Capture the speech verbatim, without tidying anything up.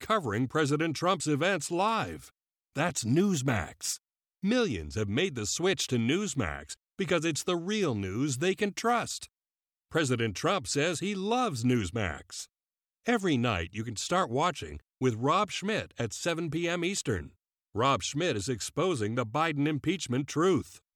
covering President Trump's events live. That's Newsmax. Millions have made the switch to Newsmax because it's the real news they can trust. President Trump says he loves Newsmax. Every night you can start watching with Rob Schmitt at seven p.m. Eastern. Rob Schmitt is exposing the Biden impeachment truth.